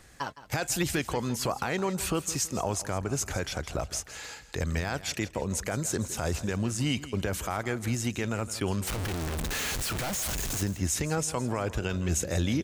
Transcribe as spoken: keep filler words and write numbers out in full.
Herzlich willkommen zur einundvierzigsten Ausgabe des Culture Clubs. Der März steht bei uns ganz im Zeichen der Musik und der Frage, wie sie Generationen verbindet. Zu Gast sind die Singer-Songwriterin Miss Ellie